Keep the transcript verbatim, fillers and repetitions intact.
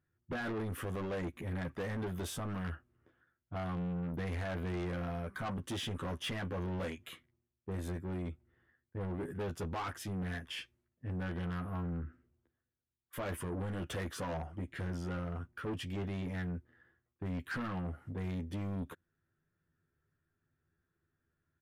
battling for the lake. And at the end of the summer, um, they have a uh, competition called Champ of the Lake. Basically, there's a boxing match, and they're gonna um, fight for winner takes all, because uh, Coach Giddey and the Colonel, they do